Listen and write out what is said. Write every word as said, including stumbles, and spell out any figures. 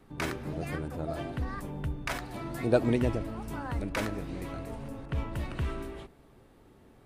Jalan-jalan. Ingat menitnya, Jam. Menitnya, Jam.